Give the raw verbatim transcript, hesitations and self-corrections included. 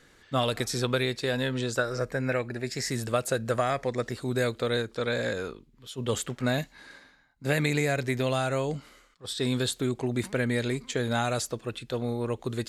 No ale keď si zoberiete, ja neviem, že za, za ten rok dvetisícdvadsaťdva, podľa tých údajov, ktoré, ktoré sú dostupné, dve miliardy dolárov proste investujú kluby v Premier League, čo je nárast oproti tomu roku